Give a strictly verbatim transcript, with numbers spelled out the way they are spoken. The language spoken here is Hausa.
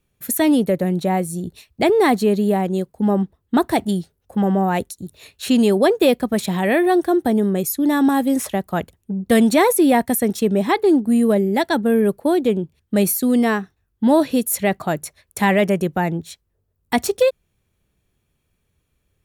fi sani da Don Jazzy, ɗan Najeriya ne kuma makaɗi kuma mawaƙi. Shi ne wanda ya kafa shahararren kamfanin mai suna Mavins Record. Don Jazzy ya kasance mai haɗin gwiwar lakabin rikodin mai suna Mo Hits Record tare da D'banj. A cikin